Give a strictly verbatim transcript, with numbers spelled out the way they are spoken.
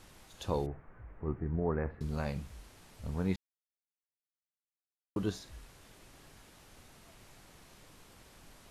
toe will be more or less in line. And when you notice